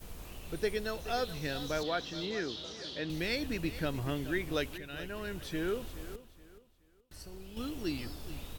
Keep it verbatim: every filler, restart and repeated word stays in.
But they can know of him by watching you and maybe become hungry. Like, can I know him too? Absolutely.